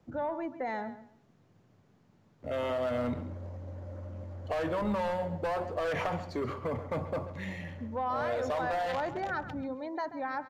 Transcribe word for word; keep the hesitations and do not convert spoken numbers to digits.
Go with them. Um, I don't know, but I have to. Why? Uh, why? Why do you have to? You mean that you have